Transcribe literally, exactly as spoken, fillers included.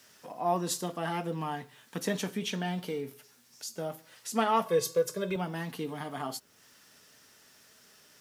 all this stuff I have in my potential future man cave stuff. It's my office, but it's going to be my man cave when I have a house.